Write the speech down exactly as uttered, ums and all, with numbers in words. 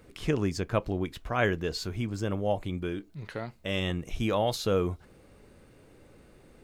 Achilles a couple of weeks prior to this, so he was in a walking boot. Okay. And he also